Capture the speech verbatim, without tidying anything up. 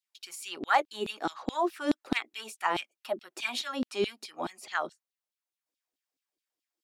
to see what eating a whole food plant-based diet can potentially do to one's health.